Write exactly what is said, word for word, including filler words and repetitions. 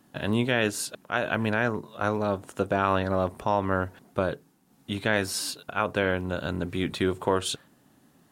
And you guys, I, I mean, I I love the Valley and I love Palmer, but you guys out there in the, in the Butte too, of course,